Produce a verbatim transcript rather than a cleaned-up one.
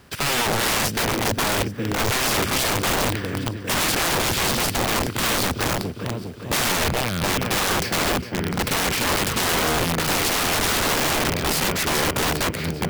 Causal